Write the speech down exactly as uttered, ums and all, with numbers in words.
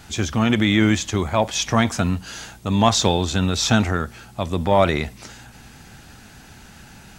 which is going to be used to help strengthen the muscles in the center of the body.